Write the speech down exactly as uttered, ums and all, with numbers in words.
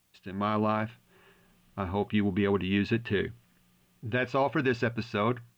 in my life. I hope you will be able to use it too. That's all for this episode.